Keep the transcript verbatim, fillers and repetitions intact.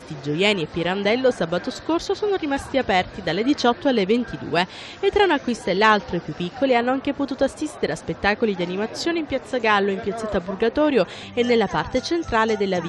Gioieni e Pirandello sabato scorso sono rimasti aperti dalle diciotto alle ventidue e tra un acquisto e l'altro i più piccoli hanno anche potuto assistere a spettacoli di animazione in Piazza Gallo, in Piazzetta Purgatorio e nella parte centrale della via